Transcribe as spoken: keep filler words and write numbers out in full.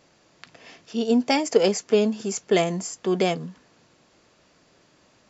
he intends to explain his plans to them